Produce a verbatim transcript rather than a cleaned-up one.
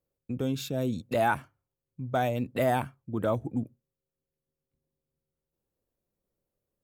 don shayi ɗaya bayan ɗaya guda huɗu.